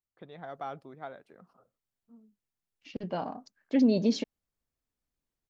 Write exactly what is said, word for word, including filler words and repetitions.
肯定还要把它读下来，这样。嗯，是的，就是你已经选